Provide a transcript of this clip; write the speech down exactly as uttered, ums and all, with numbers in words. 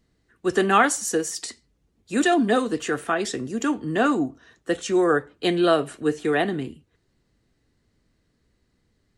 With a narcissist, you don't know that you're fighting. You don't know that you're in love with your enemy.